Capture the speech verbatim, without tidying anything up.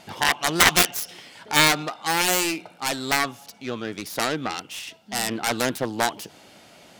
hot. I love it. Um, I I loved your movie so much, and I learnt a lot